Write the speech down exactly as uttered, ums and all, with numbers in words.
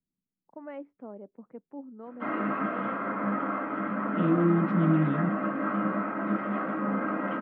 Como é a história? Porque por nome é muito. Eu não lembro.